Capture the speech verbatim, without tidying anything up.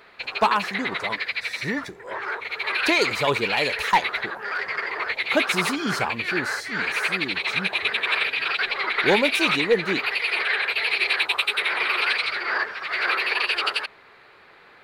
八十六章使者。这个消息来得太突然，可仔细一想是细思极恐。我们自己认定